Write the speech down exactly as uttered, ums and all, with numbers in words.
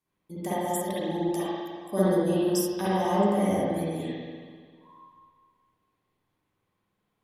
Ventanas de remontar cuando vimos a la alta Edad Media.